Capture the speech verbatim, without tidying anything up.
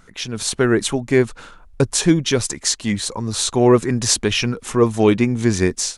Action of spirits will give a too just excuse on the score of indisposition for avoiding visits.